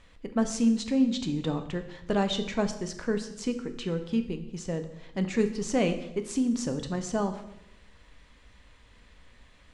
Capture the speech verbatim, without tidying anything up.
"It must seem strange to you, Doctor, that I should trust this cursed secret to your keeping," he said, "and truth to say, it seems so to myself."